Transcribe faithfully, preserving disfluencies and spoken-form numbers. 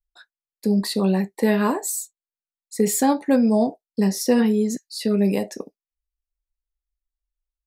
donc sur la terrasse, c'est simplement la cerise sur le gâteau.